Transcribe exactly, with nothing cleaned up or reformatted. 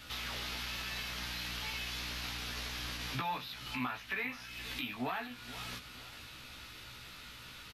dos más tres igual